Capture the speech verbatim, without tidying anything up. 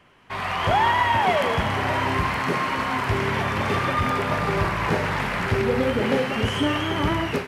You make it make me smile.